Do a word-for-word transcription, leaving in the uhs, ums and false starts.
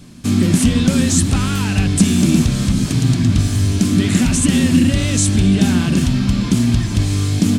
El cielo es para ti, dejas de respirar.